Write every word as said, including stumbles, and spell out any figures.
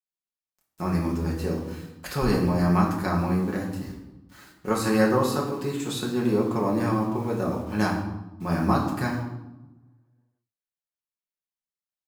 On im odvetil, kto je moja matka a moji bratia? Rozhliadol sa po tých, čo sedeli okolo neho a povedal, hľa, moja matka